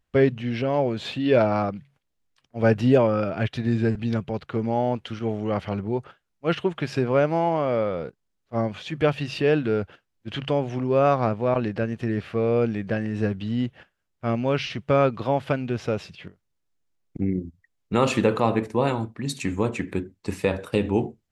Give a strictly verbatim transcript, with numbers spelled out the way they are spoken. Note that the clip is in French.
Pas être du genre aussi à, on va dire, euh, acheter des habits n'importe comment, toujours vouloir faire le beau. Moi, je trouve que c'est vraiment euh, enfin, superficiel de, de tout le temps vouloir avoir les derniers téléphones, les derniers habits. Enfin, moi, je suis pas grand fan de ça, si tu veux. Hmm. Non, je suis d'accord avec toi. Et en plus, tu vois, tu peux te faire très beau.